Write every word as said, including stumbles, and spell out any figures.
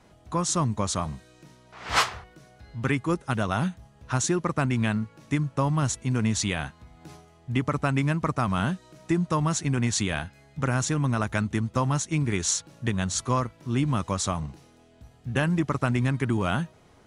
kosong kosong. Berikut adalah hasil pertandingan tim Thomas Indonesia. Di pertandingan pertama, tim Thomas Indonesia berhasil mengalahkan tim Thomas Inggris dengan skor lima kosong. Dan di pertandingan kedua,